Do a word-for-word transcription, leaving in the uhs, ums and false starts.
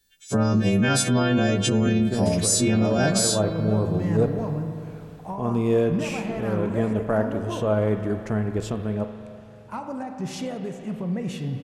From a mastermind I joined called C M L X. I like more of a lip on the edge. Uh, again, the practical side, you're trying to get something up. I would like to share this information